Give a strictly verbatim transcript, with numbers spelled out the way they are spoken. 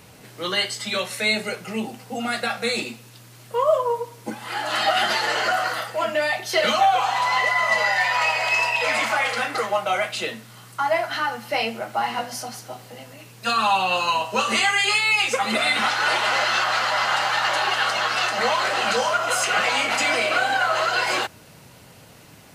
relates to your favourite group. Who might that be? Oh! One Direction. Oh! Who's your favourite member of One Direction? I don't have a favourite, but I have a soft spot for Louis. Oh, well, here he is! I'm here. What? What are you doing?